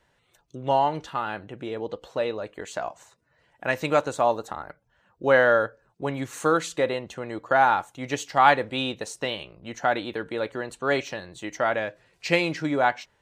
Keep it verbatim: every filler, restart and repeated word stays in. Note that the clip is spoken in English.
long time to be able to play like yourself. And I think about this all the time, where when you first get into a new craft, you just try to be this thing. You try to either be like your inspirations, you try to change who you actually